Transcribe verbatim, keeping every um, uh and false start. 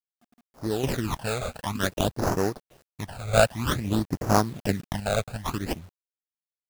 The old city hall on that episode had recently become an American tradition.